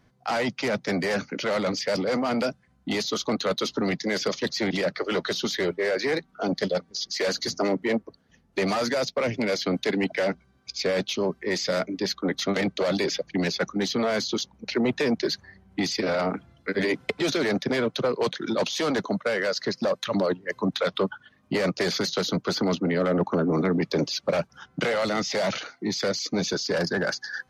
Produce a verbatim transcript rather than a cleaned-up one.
hay que atender, rebalancear la demanda, y estos contratos permiten esa flexibilidad, que fue lo que sucedió el día de ayer ante las necesidades que estamos viendo de más gas para generación térmica. Se ha hecho esa desconexión eventual de esa promesa condicionada de estos remitentes, y se ha, eh, ellos deberían tener otra, otra la opción de compra de gas, que es la otra modalidad de contrato, y ante esa situación pues hemos venido hablando con algunos remitentes para rebalancear esas necesidades de gas.